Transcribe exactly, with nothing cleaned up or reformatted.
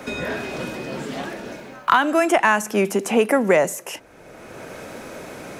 I'm going to ask you to take a risk